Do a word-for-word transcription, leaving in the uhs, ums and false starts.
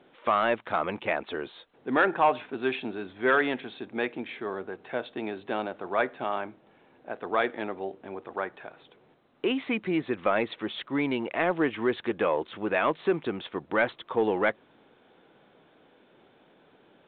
Five common cancers. The American College of Physicians is very interested in making sure that testing is done at the right time, at the right interval, and with the right test. A C P's advice for screening average-risk adults without symptoms for breast colorectal